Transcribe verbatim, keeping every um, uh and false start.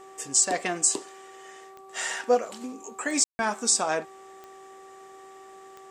in seconds. But crazy math aside,